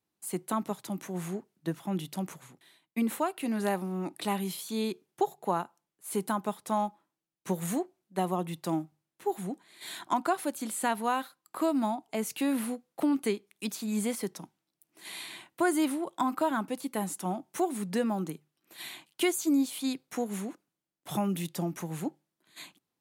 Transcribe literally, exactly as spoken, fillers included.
c'est important pour vous de prendre du temps pour vous. Une fois que nous avons clarifié pourquoi c'est important pour vous d'avoir du temps pour vous, encore faut-il savoir comment est-ce que vous comptez utiliser ce temps. Posez-vous encore un petit instant pour vous demander que signifie pour vous prendre du temps pour vous ?